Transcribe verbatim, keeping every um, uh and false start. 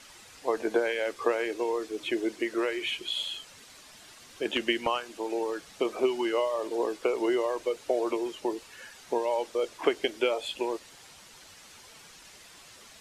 Lord, today I pray, Lord, that you would be gracious, that you be mindful, Lord, of who we are, Lord, that we are but mortals. We're, we're all but quick and dust, Lord.